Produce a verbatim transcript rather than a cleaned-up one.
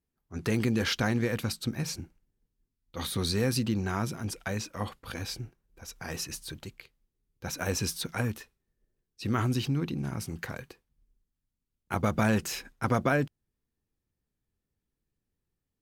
und denken, der Stein wäre etwas zum Essen. Doch so sehr sie die Nase ans Eis auch pressen, das Eis ist zu dick, das Eis ist zu alt. Sie machen sich nur die Nasen kalt. Aber bald, aber bald